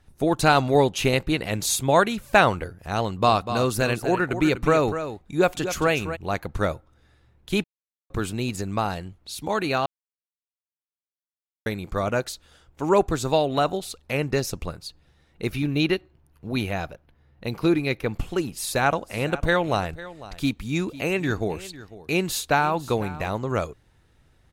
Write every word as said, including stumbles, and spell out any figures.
Four-time world champion and Smarty founder Alan Bach knows that in order to be a pro, you have to train like a pro. Keep ropers' needs in mind. Smarty offers training products for ropers of all levels and disciplines. If you need it, we have it, including a complete saddle and apparel line to keep you and your horse in style going down the road.